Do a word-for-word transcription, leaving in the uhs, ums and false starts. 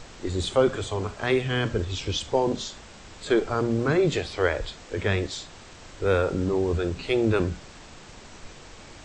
is his focus on Ahab and his response to a major threat against the northern kingdom.